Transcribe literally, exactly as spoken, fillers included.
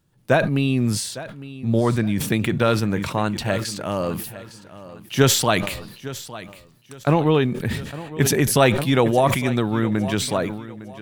that means more than you think it does in the context of just like, just like, I don't really, it's, it's like, you know, walking in the room and just like,